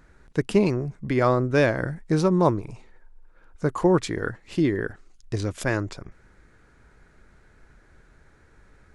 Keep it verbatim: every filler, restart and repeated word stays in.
The king, beyond there, is a mummy. The courtier, here, is a phantom.